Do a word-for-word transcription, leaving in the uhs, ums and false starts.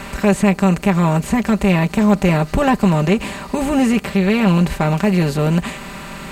cinquante quarante cinquante et un quarante et un pour la commander, ou vous nous écrivez à Ondes Femmes Radio Zone